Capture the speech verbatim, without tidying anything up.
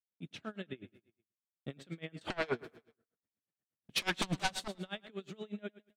eternity into man's heart. The church in Thessalonica was really no